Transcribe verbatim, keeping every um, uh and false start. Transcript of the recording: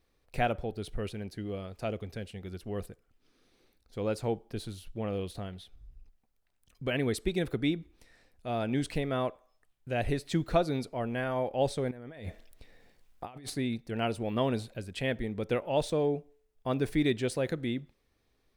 catapult this person into uh, title contention because it's worth it. So let's hope this is one of those times. But anyway, speaking of Khabib, uh, news came out that his two cousins are now also in M M A. Obviously, they're not as well known as, as the champion, but they're also undefeated just like Khabib.